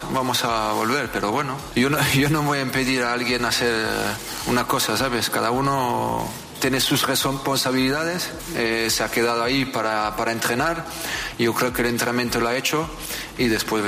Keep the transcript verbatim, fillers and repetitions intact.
Vamos a volver, pero bueno, yo no, yo no voy a impedir a alguien hacer una cosa, ¿sabes? Cada uno tiene sus responsabilidades, eh, se ha quedado ahí para, para entrenar. Yo creo que el entrenamiento lo ha hecho y después